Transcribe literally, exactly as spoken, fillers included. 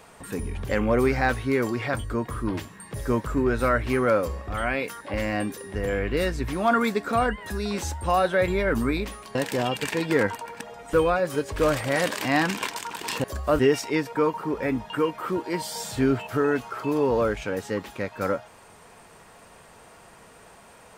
figures. And what do we have here? We have Goku. Goku is our hero, alright? And there it is. If you want to read the card, please pause right here and read. Check out the figure. Otherwise, let's go ahead and check. Oh, this is Goku, and Goku is super cool. Or should I say Kekaro?